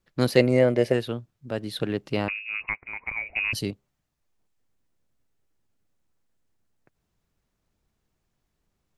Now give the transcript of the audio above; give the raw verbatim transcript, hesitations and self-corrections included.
No sé ni de dónde es eso. Vallisoletiano. Sí.